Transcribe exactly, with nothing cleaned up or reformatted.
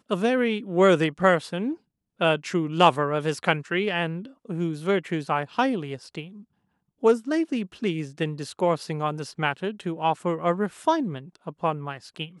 a very worthy person, a true lover of his country, and whose virtues I highly esteem, was lately pleased in discoursing on this matter to offer a refinement upon my scheme.